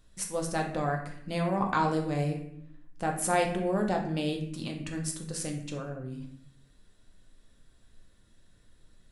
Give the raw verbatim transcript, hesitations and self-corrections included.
This was that dark, narrow alleyway, that side door that made the entrance to the sanctuary.